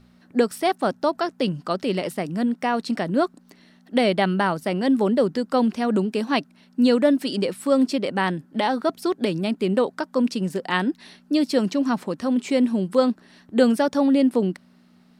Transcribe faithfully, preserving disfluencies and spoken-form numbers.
được xếp vào top các tỉnh có tỷ lệ giải ngân cao trên cả nước. Để đảm bảo giải ngân vốn đầu tư công theo đúng kế hoạch, nhiều đơn vị địa phương trên địa bàn đã gấp rút đẩy nhanh tiến độ các công trình dự án như trường Trung học phổ thông chuyên Hùng Vương, đường giao thông liên vùng,